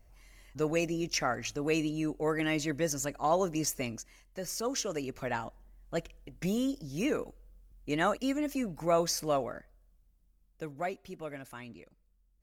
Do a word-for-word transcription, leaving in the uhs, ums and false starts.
the way that you charge, the way that you organize your business, like all of these things, the social that you put out, like be you, you know, even if you grow slower, the right people are going to find you.